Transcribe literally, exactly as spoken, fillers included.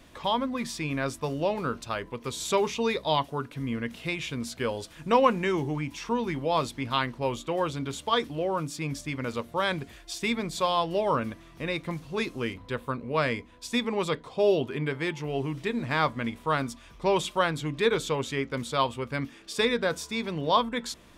Commonly seen as the loner type with the socially awkward communication skills. No one knew who he truly was behind closed doors, and despite Lauren seeing Stephen as a friend, Stephen saw Lauren in a completely different way. Stephen was a cold individual who didn't have many friends. Close friends who did associate themselves with him stated that Stephen loved ex-